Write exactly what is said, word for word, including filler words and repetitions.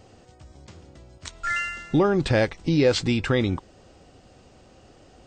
LearnTech E S D training.